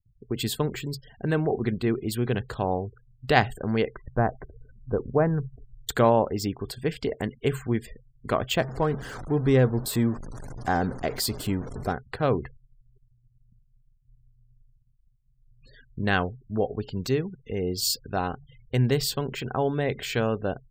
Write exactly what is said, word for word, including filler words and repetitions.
which is functions, and then what we're going to do is we're going to call def, and we expect that when score is equal to fifty, and if we've got a checkpoint, we'll be able to um, execute that code. Now, what we can do is that in this function, I'll make sure that